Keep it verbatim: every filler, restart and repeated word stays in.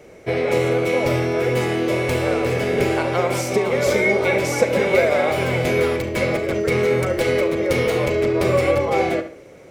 I'm still too insecure.